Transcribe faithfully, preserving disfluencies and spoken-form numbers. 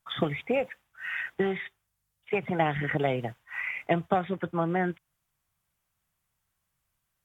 gesolliciteerd. Dus veertien dagen geleden. En pas op het moment